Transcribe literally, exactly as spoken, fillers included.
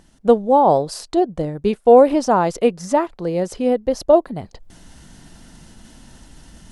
The wall stood there before his eyes exactly as he had bespoken it.